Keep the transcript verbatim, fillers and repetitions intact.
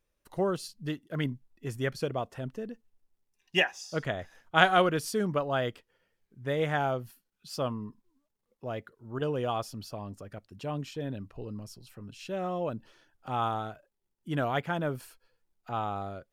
of course, did, I mean, is the episode about Tempted? Yes. Okay. I, I would assume, but like they have some like really awesome songs like Up the Junction and Pulling Muscles from the Shell. And, uh, you know, I kind of, uh,